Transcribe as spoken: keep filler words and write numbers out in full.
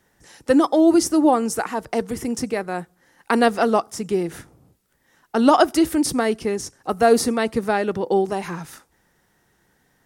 They're not always the ones that have everything together and have a lot to give. A lot of difference makers are those who make available all they have.